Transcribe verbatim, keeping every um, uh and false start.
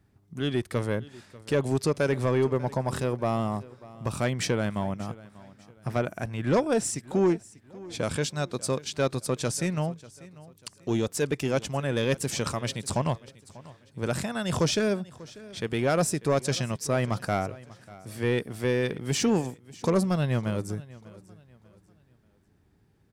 בלי להתכוון, כי הקבוצות האלה כבר יהיו במקום אחר בחיים שלהם העונה. אבל אני לא רואה סיכוי שאחרי שני התוצאות, שתי התוצאות שעשינו, הוא יוצא בקריית שמונה לרצף של חמש ניצחונות. ולכן אני חושב שבגלל הסיטואציה שנוצרה עם הקהל, ו- ו- ושוב, כל הזמן אני אומר את זה,